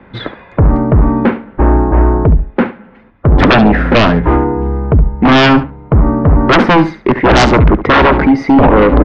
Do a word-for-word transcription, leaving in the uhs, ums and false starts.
twenty-five. Now, this is if you have a potato P C or